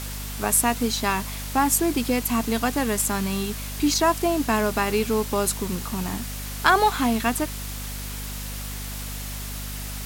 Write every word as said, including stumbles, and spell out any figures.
وسط شهر و از سوی دیگه تبلیغات رسانه‌ای پیشرفت این برابری رو بازگو میکنن. اما حقیقت